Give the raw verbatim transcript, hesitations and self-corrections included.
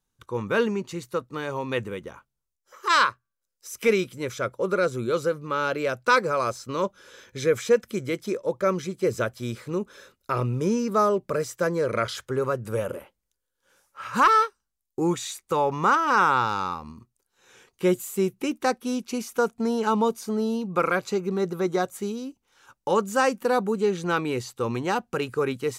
veľmi čistotného medveďa. Ha! Skríkne však odrazu Jozef Mária tak hlasno, že všetky deti okamžite zatíchnu a Mýval prestane rašpľovať dvere. Ha! Už to mám! Keď si ty taký čistotný a mocný, braček medveďací, od zajtra budeš namiesto mňa pri korite